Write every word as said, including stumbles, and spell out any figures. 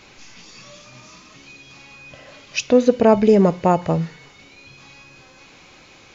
что за проблема папа